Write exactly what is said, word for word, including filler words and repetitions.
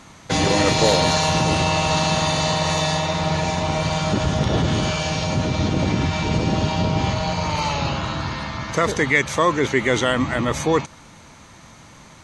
Tough to get focused because I'm I'm a fourth.